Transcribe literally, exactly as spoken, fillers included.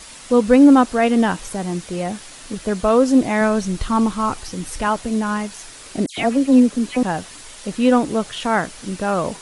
"We'll bring them up right enough," said Anthea, "with their bows and arrows and tomahawks and scalping knives and everything you can think of, if you don't look sharp and go."